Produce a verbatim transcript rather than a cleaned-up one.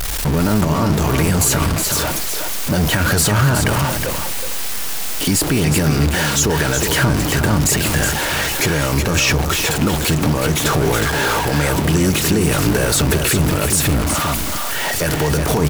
Men ändå antagligen sant. Men kanske så här då. I spegeln såg han ett kantigt ansikte, krönt av tjockt, lockigt mörkt hår och med ett blygt leende som fick kvinnor att svimma. Ett både pojk